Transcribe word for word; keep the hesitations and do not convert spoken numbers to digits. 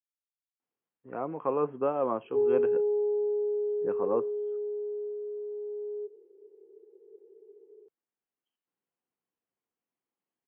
يا عم خلاص بقى، ما اشوف غيرها. يا خلاص.